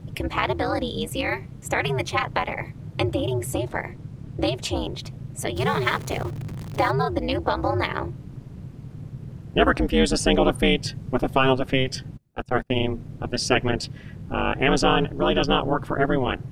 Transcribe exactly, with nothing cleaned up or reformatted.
compatibility easier, starting the chat better, and dating safer. They've changed, so you don't have to. Download the new Bumble now. Never confuse a single defeat with a final defeat. That's our theme of this segment. Uh, Amazon really does not work for everyone.